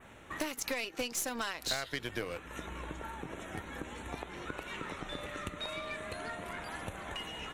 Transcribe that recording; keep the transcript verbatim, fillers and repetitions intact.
That's great. Thanks so much. Happy to do it.